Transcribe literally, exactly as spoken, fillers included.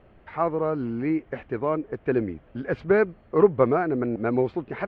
حاضرة لاحتضان التلاميذ. الأسباب ربما أنا من ما وصلتني حتى